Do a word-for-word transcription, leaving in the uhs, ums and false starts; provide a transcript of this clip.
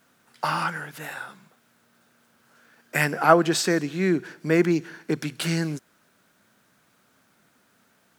Honor them. And I would just say to you, maybe it begins